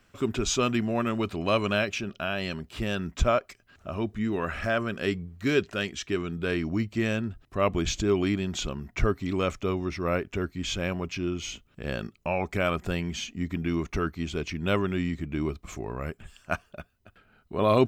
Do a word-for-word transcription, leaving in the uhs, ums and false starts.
Welcome to Sunday Morning with the Love in Action. I am Ken Tuck. I hope you are having a good Thanksgiving Day weekend. Probably still eating some turkey leftovers, right? Turkey sandwiches and all kind of things you can do with turkeys that you never knew you could do with before, right? Well, I hope